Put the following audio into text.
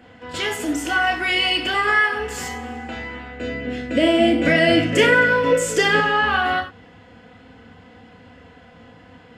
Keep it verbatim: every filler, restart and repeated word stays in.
Just some slippery glance, they break down stuff.